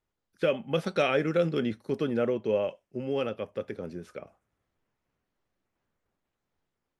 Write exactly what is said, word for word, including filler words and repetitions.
じゃあ、まさかアイルランドに行くことになろうとは思わなかったって感じですか？